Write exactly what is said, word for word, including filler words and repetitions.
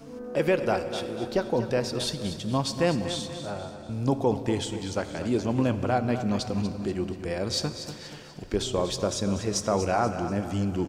É verdade. O que acontece é o seguinte, nós temos, no contexto de Zacarias, vamos lembrar, né, que nós estamos no período persa, o pessoal está sendo restaurado, né, vindo